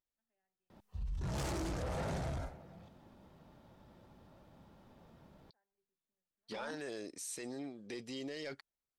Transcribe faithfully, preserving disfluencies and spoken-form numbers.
Sen ne düşünüyorsun ama? Yani senin dediğine yakın